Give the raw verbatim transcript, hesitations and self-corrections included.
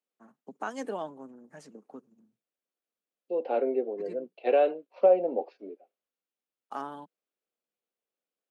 아, 뭐 빵에 들어간 거는 사실 없거든요. 또 다른 게 뭐냐면 계란 프라이는 먹습니다. 아.